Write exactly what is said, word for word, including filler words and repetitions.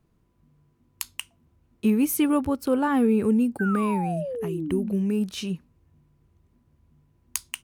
Ìrísí roboto láàrin onígun mẹ́rin àìdógún méjì.